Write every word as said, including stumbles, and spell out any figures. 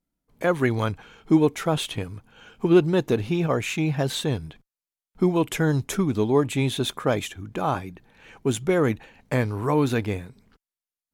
Everyone who will trust him, who will admit that he or she has sinned, who will turn to the Lord Jesus Christ, who died, was buried, and rose again.